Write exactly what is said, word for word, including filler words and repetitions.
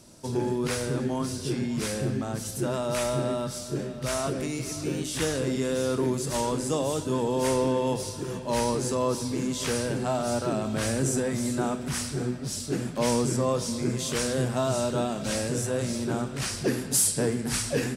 منجیه مکتب بقیع میشه یه روز آزاد و آزاد میشه حرم زینب، آزاد میشه حرم زینب.